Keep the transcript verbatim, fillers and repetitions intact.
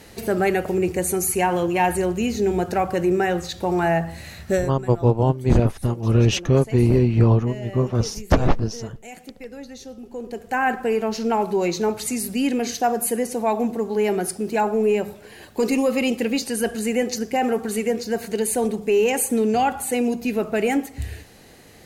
Também na comunicação social, aliás, ele diz numa troca de e-mails com a من با بابام میرفتم آرایشگاه به یه یارو میگفت از تر بزن. R T P dois deixou de me contactar para ir ao Jornal dois. Não preciso de ir, mas gostava de saber se houve algum problema, se cometi algum erro. Continuo a ver entrevistas a presidentes de Câmara ou presidentes da Federação do P S no Norte sem motivo aparente.